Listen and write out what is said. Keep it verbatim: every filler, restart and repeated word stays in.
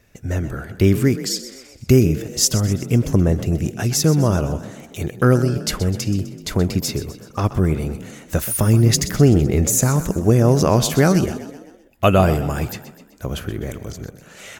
Member Dave Reeks. Dave started implementing the I S O model in early twenty twenty-two, operating the finest clean in South Wales, Australia. A dynamite. That was pretty bad, wasn't it?